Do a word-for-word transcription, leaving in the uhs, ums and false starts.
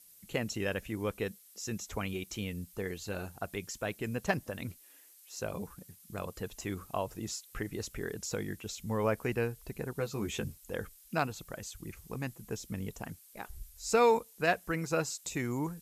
can see that if you look at since twenty eighteen, there's a, a big spike in the tenth inning. So relative to all of these previous periods. So you're just more likely to, to get a resolution there. Not a surprise. We've lamented this many a time. Yeah. So that brings us to